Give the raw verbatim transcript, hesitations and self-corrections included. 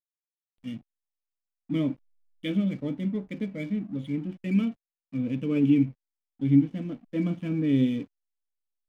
Eh, bueno, ya se nos acabó el tiempo. ¿Qué te parece? Los siguientes temas, a ver, ahí te voy al gym. Los siguientes tema- temas sean de